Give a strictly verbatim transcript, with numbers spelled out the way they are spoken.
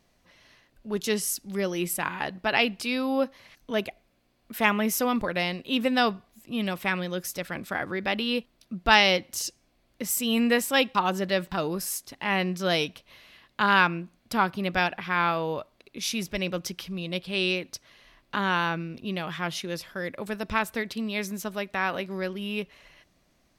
which is really sad. But I do, like, family is so important, even though, you know, family looks different for everybody. But seeing this, like, positive post and, like, um, talking about how she's been able to communicate, um, you know, how she was hurt over the past thirteen years and stuff like that, like, really